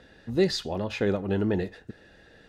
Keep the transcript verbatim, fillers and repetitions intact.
This one, I'll show you that one in a minute.